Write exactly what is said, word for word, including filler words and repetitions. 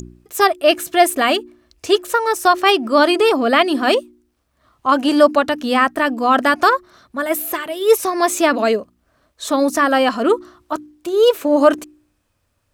अमृतसर एक्सप्रेसलाई ठिकसँग सफाइ गरिँदै होला नि है? अघिल्लो पटक यात्रा गर्दा त मलाई साह्रै समस्या भयो। शौचालयहरू अति फोहोर थिए।